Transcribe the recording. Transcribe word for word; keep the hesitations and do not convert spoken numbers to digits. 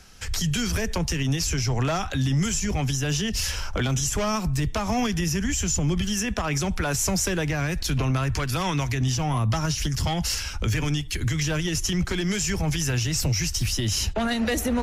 qui devrait entériner ce jour-là les mesures envisagées. Lundi soir, des parents et des élus se sont mobilisés, par exemple à Sancey-la-Garrette dans le Marais Poitevin, en organisant un barrage filtrant. Véronique Guggiari estime que les mesures envisagées sont justifiées. On a une baisse démographique